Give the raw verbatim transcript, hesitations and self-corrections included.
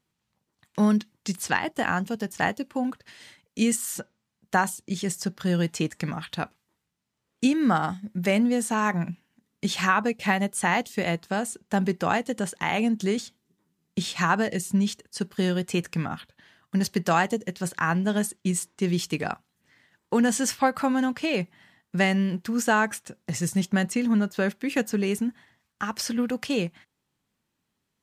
Und die zweite Antwort, der zweite Punkt ist, dass ich es zur Priorität gemacht habe. Immer, wenn wir sagen, ich habe keine Zeit für etwas, dann bedeutet das eigentlich, ich habe es nicht zur Priorität gemacht. Und es bedeutet, etwas anderes ist dir wichtiger. Und das ist vollkommen okay. Wenn du sagst, es ist nicht mein Ziel, hundertzwölf Bücher zu lesen, absolut okay.